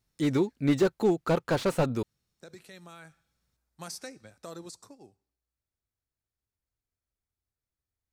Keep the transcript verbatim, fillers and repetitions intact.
ಇದು ನಿಜಕ್ಕೂ ಕರ್ಕಶ ಸದ್ದು. That became my my statement. I thought it was cool.